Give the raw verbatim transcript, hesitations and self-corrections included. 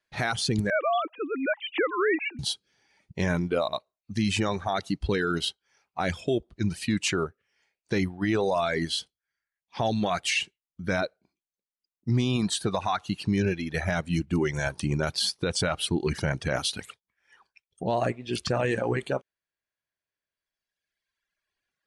passing that on to the next generations. And uh, these young hockey players, I hope in the future they realize how much that means to the hockey community to have you doing that, Dean. That's that's absolutely fantastic. Well, I can just tell you, I wake up